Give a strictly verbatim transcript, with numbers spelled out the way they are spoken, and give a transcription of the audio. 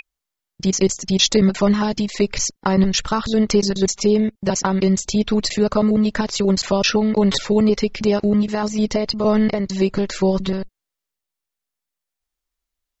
Dies ist die Stimme von Hadifix, einem Sprachsynthesesystem, das am Institut für Kommunikationsforschung und Phonetik der Universität Bonn entwickelt wurde.